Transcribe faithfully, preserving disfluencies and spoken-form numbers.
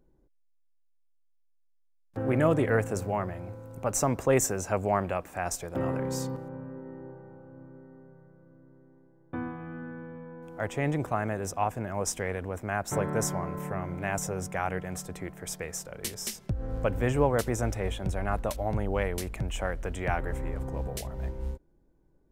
We know the Earth is warming, but some places have warmed up faster than others. Our changing climate is often illustrated with maps like this one from NASA's Goddard Institute for Space Studies. But visual representations are not the only way we can chart the geography of global warming.